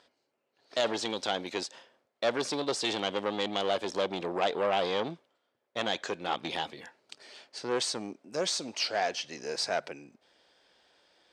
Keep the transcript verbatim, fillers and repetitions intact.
every single time, because every single decision I've ever made in my life has led me to right where I am, and I could not be happier. So there's some there's some tragedy that's happened.